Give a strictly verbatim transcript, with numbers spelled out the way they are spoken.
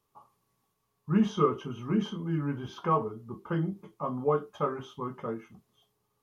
Researchers recently rediscovered the Pink and White Terrace locations.